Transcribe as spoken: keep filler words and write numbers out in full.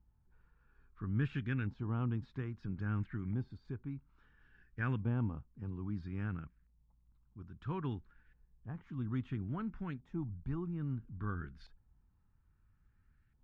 From Michigan and surrounding states and down through Mississippi, Alabama, and Louisiana, with the total actually reaching one point two billion birds.